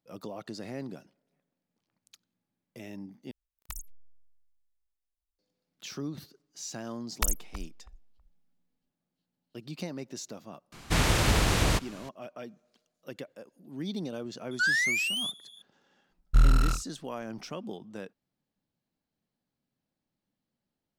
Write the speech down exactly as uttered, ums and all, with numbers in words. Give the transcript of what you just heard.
A Glock is a handgun. And you know, truth sounds like hate. Like, you can't make this stuff up. You know, I, I like uh, reading it, I was I was just so shocked. And this is why I'm troubled that